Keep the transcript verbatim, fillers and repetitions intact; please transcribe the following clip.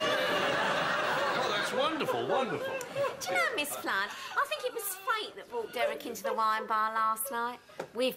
Oh, that's wonderful, wonderful. Do you know, Miss Flood, I think it was fate that brought Derek into the wine bar last night. We've